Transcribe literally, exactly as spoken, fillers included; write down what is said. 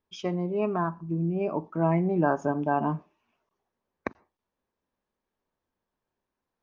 دیکشنری مقدونی اوکراینی لازم دارم.